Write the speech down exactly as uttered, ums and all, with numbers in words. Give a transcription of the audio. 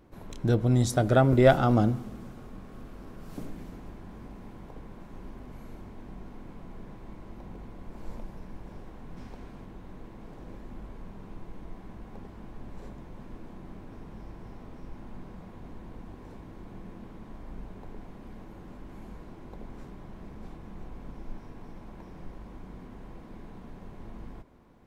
Dia pun Instagram dia aman.